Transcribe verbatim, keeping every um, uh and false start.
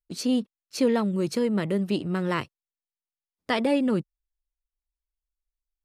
chi, chiều lòng người chơi mà đơn vị mang lại. Tại đây nổi